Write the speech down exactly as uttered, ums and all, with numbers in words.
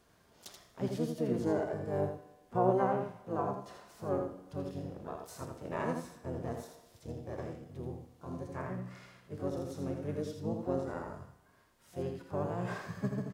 I used to use a, the polar plot for talking about something else, and that's the thing that I do all the time, because also my previous book was a fake polar.